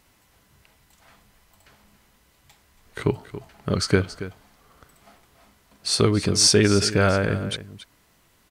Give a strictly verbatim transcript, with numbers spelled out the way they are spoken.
Cool. Cool. That looks good. That looks good. So we can so we save can this save guy. This guy.